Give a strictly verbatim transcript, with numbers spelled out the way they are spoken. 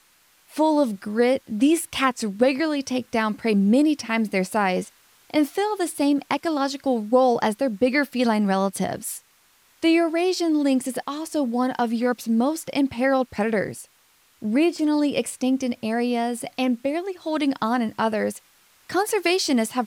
Full of grit, these cats regularly take down prey many times their size and fill the same ecological role as their bigger feline relatives. The Eurasian lynx is also one of Europe's most imperiled predators. Regionally extinct in areas and barely holding on in others, conservationists have